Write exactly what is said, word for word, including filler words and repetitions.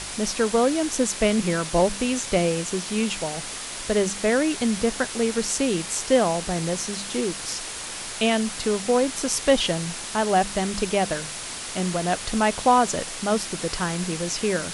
Mister Williams has been here both these days as usual, but is very indifferently received still by Missus Jukes, and to avoid suspicion I left them together, and went up to my closet most of the time he was here.